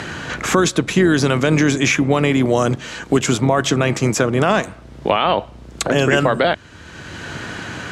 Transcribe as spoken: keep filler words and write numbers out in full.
first appears in Avengers issue one eighty-one, which was March of nineteen seventy-nine. Wow. That's and pretty then, far back.